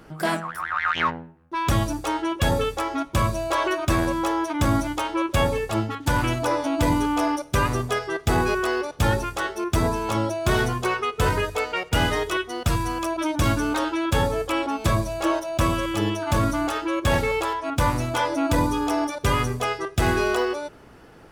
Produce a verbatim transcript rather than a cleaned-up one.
Как?